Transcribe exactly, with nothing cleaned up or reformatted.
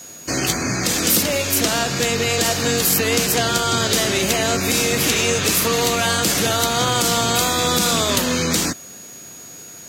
Tick-tock, baby, let the sails on. Let me help you heal before I'm gone.